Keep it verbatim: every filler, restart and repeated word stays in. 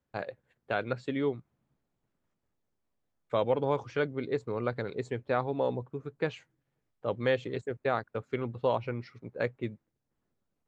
ه- بتاع نفس اليوم. فبرضه هو يخش لك بالاسم، يقول لك انا الاسم بتاعي هو مكتوب في الكشف. طب ماشي، الاسم بتاعك، طب فين البطاقه عشان نشوف نتاكد؟